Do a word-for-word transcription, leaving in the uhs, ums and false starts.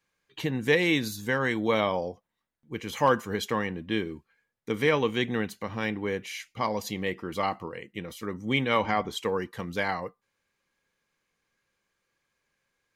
conveys very well, which is hard for a historian to do, the veil of ignorance behind which policymakers operate. You know, sort of, we know how the story comes out.